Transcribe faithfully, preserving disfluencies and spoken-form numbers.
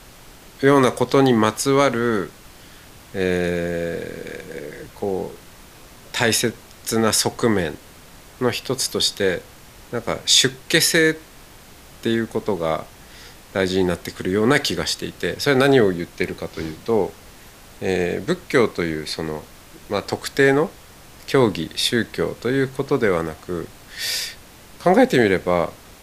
ようなことにまつわる、えー、こう大切な側面の一つとしてなんか出家性っていうことが大事になってくるような気がしていて、それは何を言ってるかというと、えー、仏教というその、まあ、特定の教義宗教ということではなく、考えてみれば